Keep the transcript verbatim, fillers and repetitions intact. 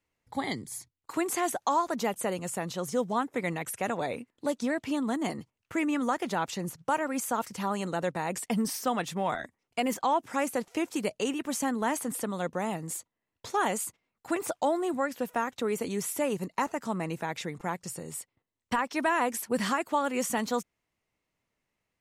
Quince. Quince has all the jet-setting essentials you'll want for your next getaway, like European linen, premium luggage options, buttery soft Italian leather bags, and so much more. And is all priced at fifty to eighty percent less than similar brands. Plus, Quince only works with factories that use safe and ethical manufacturing practices. Pack your bags with high-quality essentials.